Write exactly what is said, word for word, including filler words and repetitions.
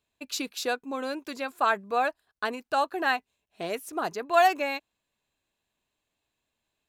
एक शिक्षक म्हुणून तुजें फाटबळ आनी तोखणाय हेंच म्हाजें बळ गे.